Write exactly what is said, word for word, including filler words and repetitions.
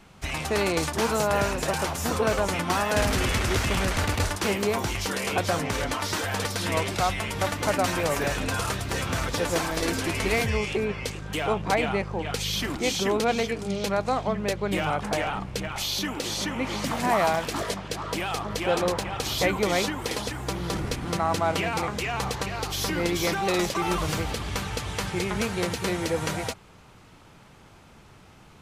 Sí, pudo, pudo da minha mala, इसलिए खत्म हो गया, सब सब खत्म भी हो गया। अच्छा फिर मैंने इसकी ट्रेन लूटी, तो भाई देखो ये ग्रोजर लेके घूम रहा था और मेरे को नहीं मार पाया। क्या यार, चलो थैंक यू भाई ना मारने के लिए। मेरी गेम प्ले सीरीज बन गई, सीरीज नहीं गेम प्ले वीडियो बन गई।